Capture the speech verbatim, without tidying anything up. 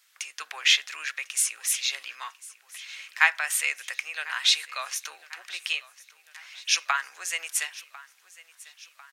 do boljše družbe, ki si jo vsi želimo. Kaj pa se je dotaknilo naših gostov v publiki? Župan Vuzenice.